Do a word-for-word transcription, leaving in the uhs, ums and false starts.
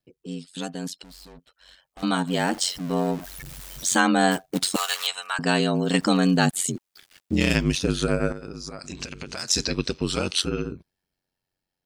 ich w żaden sposób omawiać, bo same utwory nie wymagają rekomendacji. Nie, myślę, że za interpretację tego typu rzeczy